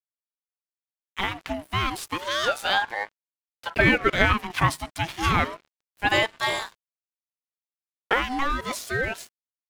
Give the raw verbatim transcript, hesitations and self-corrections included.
I'm convinced that he is able to do what I've entrusted to him, for that uh, I know the source